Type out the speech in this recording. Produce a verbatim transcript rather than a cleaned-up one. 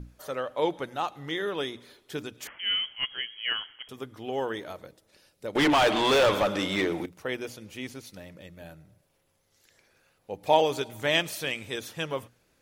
that are open not merely to the truth, to the glory of it, that we might live unto you. We pray this in Jesus' name, amen. Well, Paul is advancing his hymn of